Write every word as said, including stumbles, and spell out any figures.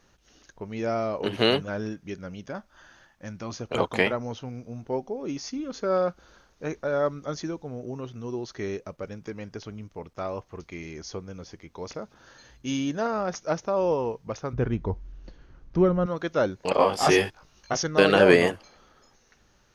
comida Ujú. original vietnamita. Entonces, pues Ok. compramos un, un poco y sí, o sea, eh, am, han sido como unos noodles que aparentemente son importados porque son de no sé qué cosa. Y nada, ha, ha estado bastante rico. ¿Tú, hermano, qué tal? Oh, ¿Has, sí. has cenado Suena ya o no? bien.